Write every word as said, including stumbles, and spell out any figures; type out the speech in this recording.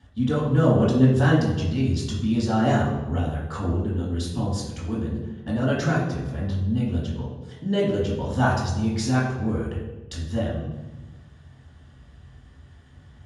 You don't know what an advantage it is to be as I am, rather cold and unresponsive to women, and unattractive and negligible. Negligible, that is the exact word. To them.